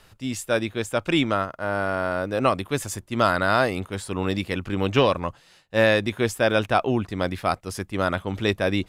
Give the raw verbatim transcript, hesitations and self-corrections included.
artista di questa prima, eh, no, di questa settimana, in questo lunedì che è il primo giorno eh, di questa in realtà ultima di fatto settimana completa di